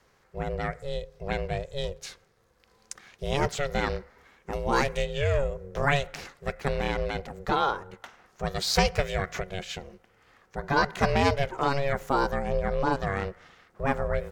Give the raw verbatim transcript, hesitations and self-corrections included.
when, they're eat, when they eat? He answered them, and why do you break the commandment of God for the sake of your tradition? For God commanded, honor your father and your mother, and whoever re-